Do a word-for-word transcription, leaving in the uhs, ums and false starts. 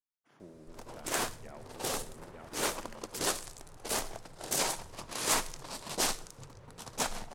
附近有冇任何